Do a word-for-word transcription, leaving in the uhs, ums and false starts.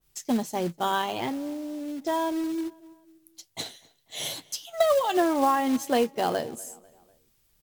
Just going to say bye. And um, do you know what an Orion slave girl is?